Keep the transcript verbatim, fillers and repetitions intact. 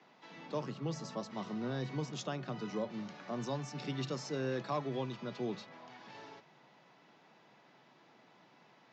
Doch, ich muss das was machen, ne? Ich muss eine Steinkante droppen. Ansonsten kriege ich das äh, Cargo-Rohr nicht mehr tot.